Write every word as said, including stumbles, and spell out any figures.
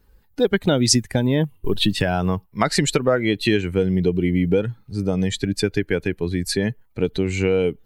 To je pekná vizitka, nie? Určite áno. Maxim Štrbák je tiež veľmi dobrý výber z danej štyridsiatej piatej pozície, pretože